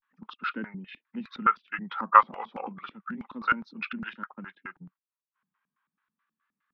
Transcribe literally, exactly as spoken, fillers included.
Lux beständig, nicht zuletzt wegen Tagas außerordentlicher Filmpräsenz und stimmlicher Qualitäten.